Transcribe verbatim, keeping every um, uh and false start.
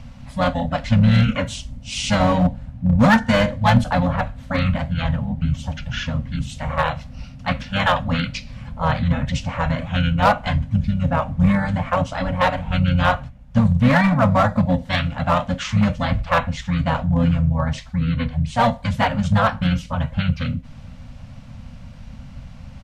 level, but to me, it's so worth it. Once I will have it framed at the end, it will be such a showpiece to have. I cannot wait, uh, you know, just to have it hanging up, and thinking about where in the house I would have it hanging up. The very remarkable thing about the Tree of Life tapestry that William Morris created himself is that it was not based on a painting.